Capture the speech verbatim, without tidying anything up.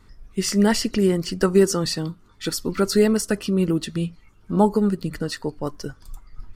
Jeśli nasi klienci dowiedzą się, że współpracujemy z takimi ludźmi, mogą wyniknąć kłopoty